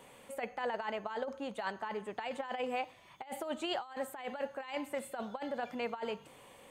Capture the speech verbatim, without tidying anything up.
सट्टा लगाने वालों की जानकारी जुटाई जा रही है। एसओजी और साइबर क्राइम से संबंध रखने वाले